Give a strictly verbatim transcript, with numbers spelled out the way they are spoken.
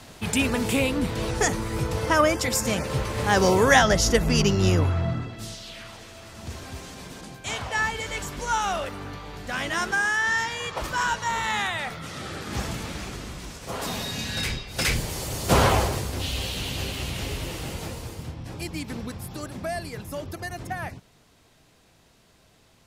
Demon King? How interesting. I will relish defeating you. Ignite and explode! Dynamite Bomber! It even withstood Bellion's ultimate attack.